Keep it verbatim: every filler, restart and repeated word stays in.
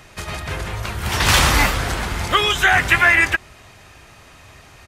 Who's activated the